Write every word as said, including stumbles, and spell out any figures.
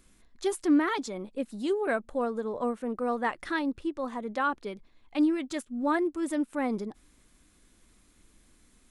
Just imagine if you were a poor little orphan girl that kind people had adopted, and you had just one bosom friend and